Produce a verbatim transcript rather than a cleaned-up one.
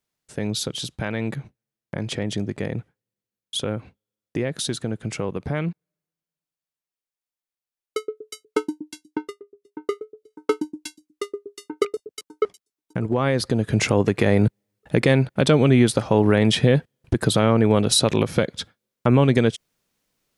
things such as panning and changing the gain. So the X is going to control the pan. And Y is going to control the gain. Again, I don't want to use the whole range here because I only want a subtle effect. I'm only going to